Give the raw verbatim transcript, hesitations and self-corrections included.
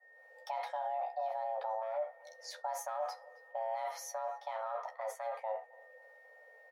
quatre rue Yvonne Drouin, soixante, neuf cent quarante à Saint-Cloud.